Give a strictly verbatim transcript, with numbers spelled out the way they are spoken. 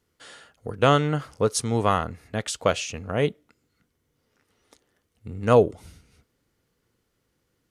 We're done. Let's move on. Next question, right? No.